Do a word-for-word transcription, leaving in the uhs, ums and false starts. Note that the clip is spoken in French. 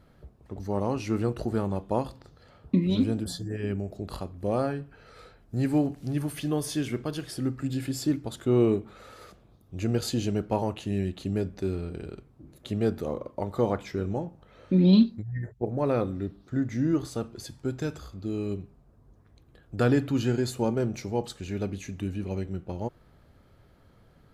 Donc voilà, je viens de trouver un appart, je viens Oui. de signer mon contrat de bail. Niveau, niveau financier, je vais pas dire que c'est le plus difficile parce que Dieu merci, j'ai mes parents qui, qui m'aident euh, qui m'aident euh, encore actuellement. Oui. Mais pour moi, là, le plus dur, ça- c'est peut-être de d'aller tout gérer soi-même, tu vois, parce que j'ai eu l'habitude de vivre avec mes parents.